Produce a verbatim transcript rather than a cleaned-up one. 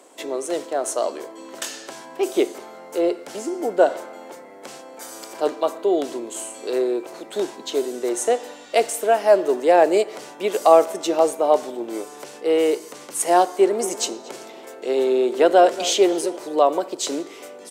taşımanıza imkan sağlıyor. Peki, e, bizim burada tanıtmakta olduğumuz e, kutu içerisinde ise extra handle, yani bir artı cihaz daha bulunuyor. E, seyahatlerimiz için e, ya da iş yerimizin kullanmak için